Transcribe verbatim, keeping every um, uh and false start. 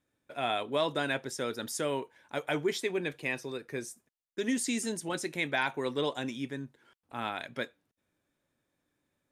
uh, well done episodes. I'm so I, I wish they wouldn't have canceled it because the new seasons once it came back were a little uneven. Uh, but